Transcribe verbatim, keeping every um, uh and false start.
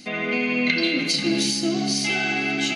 Two souls search